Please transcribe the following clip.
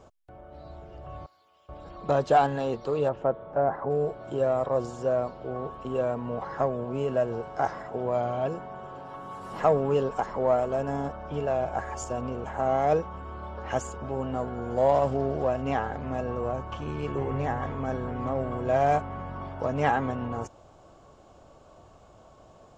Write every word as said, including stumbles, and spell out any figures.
Bacaannya itu ya Fattahu, ya Razzaqu, ya Muhawwilal ahwal, hawwil ahwalana ila ahsanil hal, hasbunallahu wa ni'mal wakilu, ni'mal maula wa ni'man nasir.